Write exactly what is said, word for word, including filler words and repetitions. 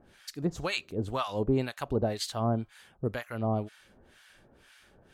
this week as well. It'll be in a couple of days' time. Rebecca and I